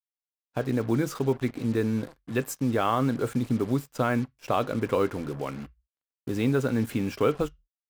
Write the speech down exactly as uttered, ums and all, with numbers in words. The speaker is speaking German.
hat in der Bundesrepublik in den letzten Jahren im öffentlichen Bewusstsein stark an Bedeutung gewonnen. Wir sehen das an den vielen Stolper